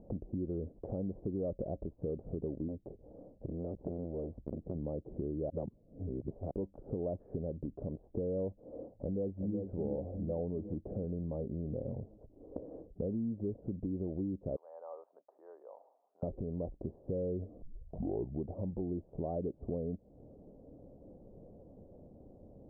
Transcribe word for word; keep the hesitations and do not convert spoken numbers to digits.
computer trying to figure out the episode for the week, and nothing was piquing my curiosity. The book selection had become stale, and as usual, no one was returning my emails. Maybe this would be the week I ran out of material. Nothing left to say. The world would humbly slide its way